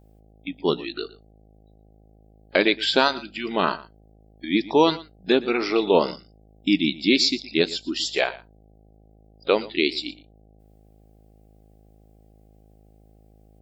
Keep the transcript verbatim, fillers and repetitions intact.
и подвигов. Александр Дюма, Викон де Брожелон, или десять лет спустя. Том третий.